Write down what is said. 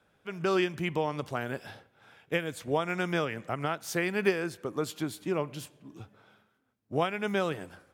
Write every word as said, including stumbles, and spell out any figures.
seven billion people on the planet, and it's one in a million. I'm not saying it is, but let's just, you know, just one in a million.